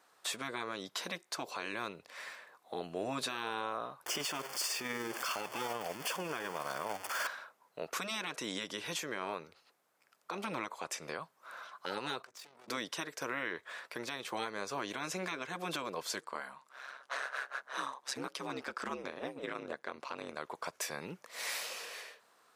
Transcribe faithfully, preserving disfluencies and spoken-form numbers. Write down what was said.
집에 가면 이 캐릭터 관련 어, 모자, 티셔츠, 가방 엄청나게 많아요. 어, 푸니엘한테 이 얘기 해주면 깜짝 놀랄 것 같은데요. 아마 그 친구도 이 캐릭터를 굉장히 좋아하면서 이런 생각을 해본 적은 없을 거예요. 생각해보니까 그렇네, 이런 약간 반응이 나올 것 같은.